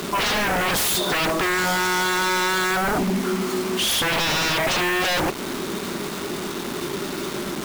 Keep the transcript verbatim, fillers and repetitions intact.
مستقيم صراط